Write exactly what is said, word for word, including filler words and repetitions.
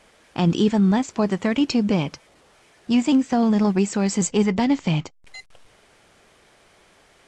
and even less for the thirty-two bit. Using so little resources is a benefit.